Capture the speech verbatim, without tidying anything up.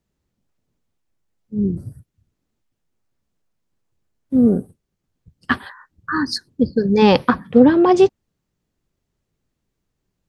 うん。うん。あ、あ、そうですね。あ、ドラマ自